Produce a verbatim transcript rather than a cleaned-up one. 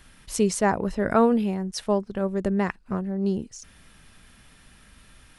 She sat with her own hands folded over the mat on her knees.